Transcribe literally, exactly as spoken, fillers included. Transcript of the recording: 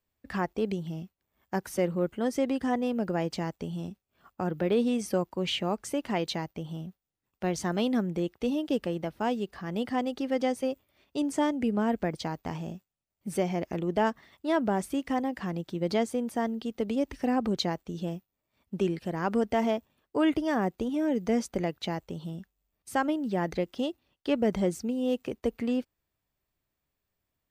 کھاتے بھی ہیں، اکثر ہوٹلوں سے بھی کھانے منگوائے جاتے ہیں اور بڑے ہی ذوق و شوق سے کھائے جاتے ہیں۔ پر سامعین، ہم دیکھتے ہیں کہ کئی دفعہ یہ کھانے کھانے کی وجہ سے انسان بیمار پڑ جاتا ہے۔ زہر آلودہ یا باسی کھانا کھانے کی وجہ سے انسان کی طبیعت خراب ہو جاتی ہے، دل خراب ہوتا ہے، الٹیاں آتی ہیں اور دست لگ جاتے ہیں۔ سامعین، یاد رکھیں کہ بدہضمی ایک تکلیف